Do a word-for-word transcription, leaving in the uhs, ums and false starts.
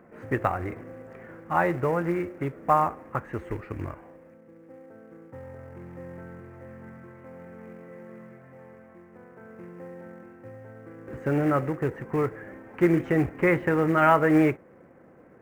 в Італії, Айдолі і Па Аксесушна. Se në na duket sikur kemi qenë keqe dhe na radhe një